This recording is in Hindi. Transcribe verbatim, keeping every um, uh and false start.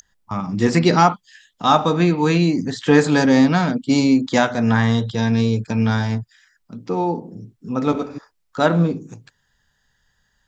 हाँ, जैसे कि आप आप अभी वही स्ट्रेस ले रहे हैं ना कि क्या करना है क्या नहीं करना है। तो मतलब कर्म